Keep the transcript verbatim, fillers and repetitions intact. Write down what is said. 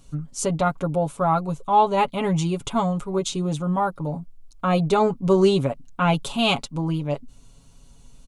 said Doctor Bullfrog with all that energy of tone for which he was remarkable. "I don't believe it. I can't believe it."